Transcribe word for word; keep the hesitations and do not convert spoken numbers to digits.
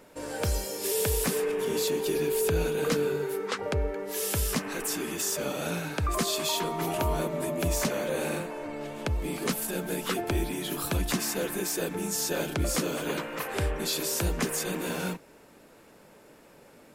گیجه گرفتاره حتی یه ساعت چشامو رو هم نمیذاره میگفتم اگه بری رو خاک سرد زمین سر میذاره نشستم به تنم